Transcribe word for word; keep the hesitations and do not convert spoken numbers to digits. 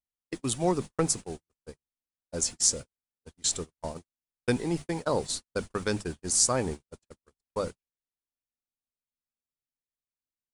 It was more the principle of the thing, as he said, that he stood upon, than anything else that prevented his signing a temperance pledge.